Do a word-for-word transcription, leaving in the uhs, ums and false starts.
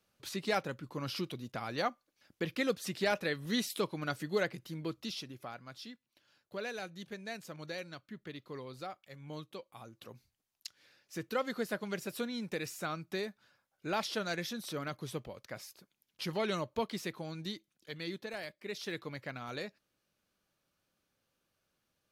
psichiatra più conosciuto d'Italia. Perché lo psichiatra è visto come una figura che ti imbottisce di farmaci? Qual è la dipendenza moderna più pericolosa? E molto altro. Se trovi questa conversazione interessante, lascia una recensione a questo podcast. Ci vogliono pochi secondi e mi aiuterai a crescere come canale.